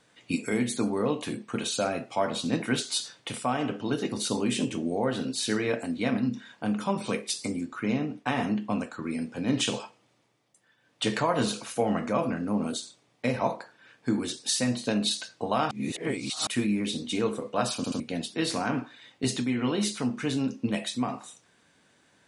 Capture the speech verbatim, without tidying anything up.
He urged the world to put aside partisan interests to find a political solution to wars in Syria and Yemen and conflicts in Ukraine and on the Korean Peninsula. Jakarta's former governor, known as Ahok, who was sentenced last year to two years in jail for blasphemy against Islam, is to be released from prison next month.